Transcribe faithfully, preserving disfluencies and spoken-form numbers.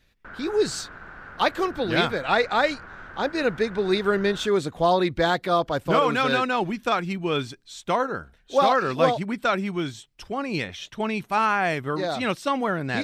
he was – I couldn't believe yeah. it. I, I, I've been a big believer in Minshew as a quality backup. I thought No, no, a, no, no. We thought he was starter. Well, starter. Like well, he, we thought he was twenty-ish, twenty-five or, yeah. you know, somewhere in that